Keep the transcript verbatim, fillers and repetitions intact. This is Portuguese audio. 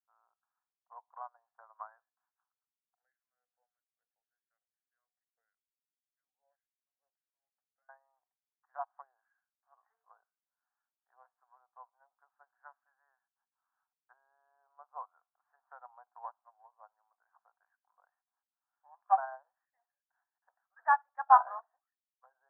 uh, procurar na internet. Ligo-me atualmente para a inteligência artificial porque eu gosto da pessoa que tem, que já fez. Eu gosto de saber a tua opinião porque eu sei que já fiz isto. Uh, mas olha, sinceramente eu acho que não vou usar nenhuma das receitas que me deste. Mas... mas já fica para a próxima. Mas é